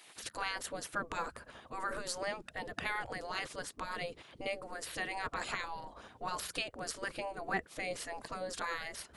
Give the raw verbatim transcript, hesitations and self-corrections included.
His glance was for Buck, over whose limp and apparently lifeless body Nig was setting up a howl, while Skeet was licking the wet face and closed eyes.